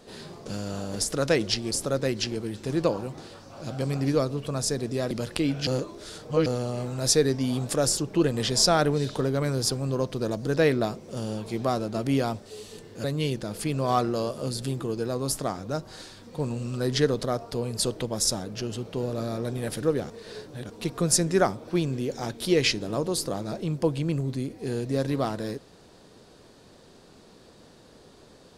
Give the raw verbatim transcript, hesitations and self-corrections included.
eh, strategiche, strategiche per il territorio. Abbiamo individuato tutta una serie di aree di parcheggio, eh, una serie di infrastrutture necessarie, quindi il collegamento del secondo lotto della Bretella eh, che vada da via Ragneta fino al svincolo dell'autostrada, con un leggero tratto in sottopassaggio sotto la, la linea ferroviaria, che consentirà quindi a chi esce dall'autostrada in pochi minuti eh, di arrivare